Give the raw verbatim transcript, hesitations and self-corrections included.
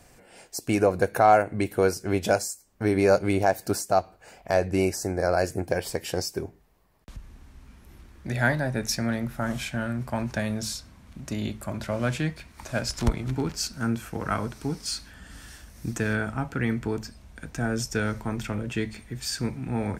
speed of the car, because we just we will we have to stop at the signalized intersections too. The highlighted summoning function contains the control logic. It has two inputs and four outputs. The upper input tells the control logic if sumo